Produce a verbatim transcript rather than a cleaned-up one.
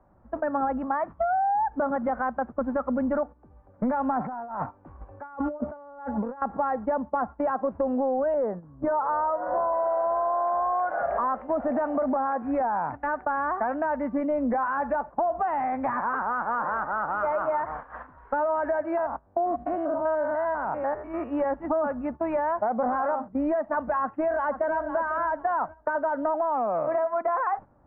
Itu memang lagi macet banget Jakarta, khususnya Kebun Jeruk. Nggak masalah. Kamu telat berapa jam pasti aku tungguin. Ya ampun. Aku sedang berbahagia. Kenapa? Karena di sini nggak ada Kopeng. Iya, iya. Kalau ada dia, mungkin iya, iya sih soal gitu ya. Saya berharap dia sampai akhir acara nggak ada, kagak nongol. Mudah-mudahan